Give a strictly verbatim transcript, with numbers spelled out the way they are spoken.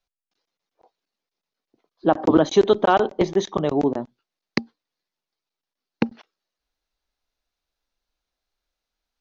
La població total és desconeguda.